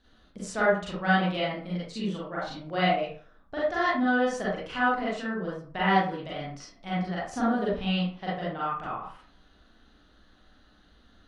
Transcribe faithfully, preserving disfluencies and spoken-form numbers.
It started to run again in its usual rushing way, but Dot noticed that the cowcatcher was badly bent and that some of the paint had been knocked off.